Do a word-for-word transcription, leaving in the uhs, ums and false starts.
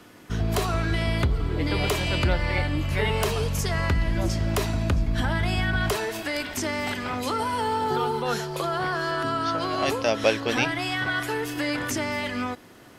Ito gusto sa blote. Ganito ba? Ay, ta, balcony.